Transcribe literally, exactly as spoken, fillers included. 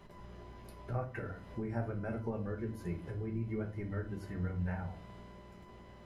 Doctor, we have a medical emergency and we need you at the emergency room now.